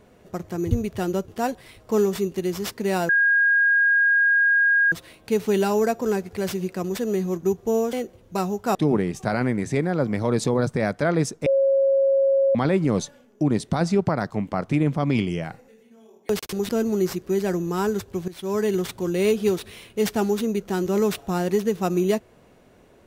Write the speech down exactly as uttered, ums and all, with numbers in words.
departamento, invitando a tal con los intereses creados, que fue la obra con la que clasificamos el mejor grupo en Bajo Cauca. Estarán en escena las mejores obras teatrales maleños, un espacio para compartir en familia. Estamos todo el municipio de Yarumal, los profesores, los colegios, estamos invitando a los padres de familia